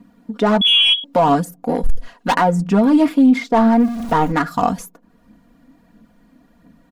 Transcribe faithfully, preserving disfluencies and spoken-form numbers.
جواب باز گفت و از جای خویشتن برنخاست.